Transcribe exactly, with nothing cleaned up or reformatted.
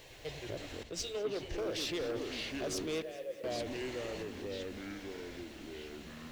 This is an older push here. That's made out of uh,